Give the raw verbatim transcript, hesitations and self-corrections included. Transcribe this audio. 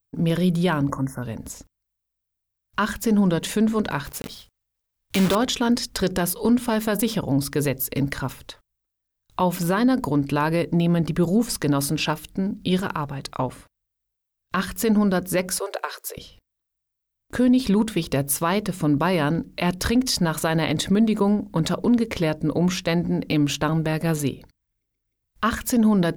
Meridian-Konferenz. achtzehnhundertfünfundachtzig. In Deutschland tritt das Unfallversicherungsgesetz in Kraft. Auf seiner Grundlage nehmen die Berufsgenossenschaften ihre Arbeit auf. achtzehnhundertsechsundachtzig. König Ludwig der Zweite von Bayern ertrinkt nach seiner Entmündigung unter ungeklärten Umständen im Starnberger See. achtzehnhundertsiebenundachtzig